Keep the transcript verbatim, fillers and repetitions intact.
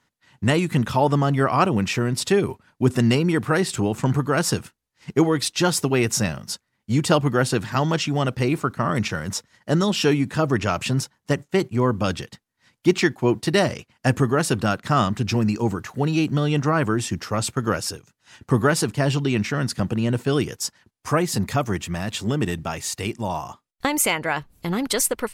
Now you can call them on your auto insurance too with the Name Your Price tool from Progressive. It works just the way it sounds. You tell Progressive how much you want to pay for car insurance, and they'll show you coverage options that fit your budget. Get your quote today at Progressive dot com to join the over twenty-eight million drivers who trust Progressive. Progressive Casualty Insurance Company and Affiliates. Price and coverage match limited by state law. I'm Sandra, and I'm just the professional